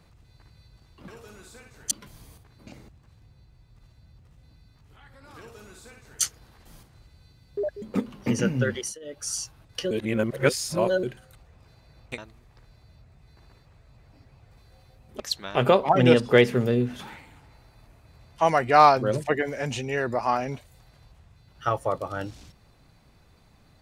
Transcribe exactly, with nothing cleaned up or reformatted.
He's at thirty-six. Kill him. Mega solid. I've got many upgrades removed. Oh my god, really? Fucking engineer behind. How far behind?